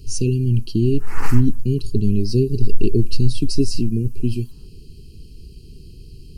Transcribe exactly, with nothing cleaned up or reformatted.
Salamanque puis entre dans les ordres et obtient successivement plusieurs